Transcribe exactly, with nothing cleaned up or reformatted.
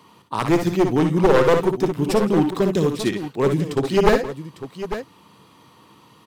আগে থেকে বইগুলো অর্ডার করতে প্রচন্ড উৎকণ্ঠা হচ্ছে, ওরা যদি ঠকিয়ে দেয়